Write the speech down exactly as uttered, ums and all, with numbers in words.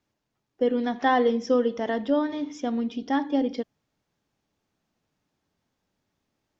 Per una tale insolita ragione siamo incitati a ricercare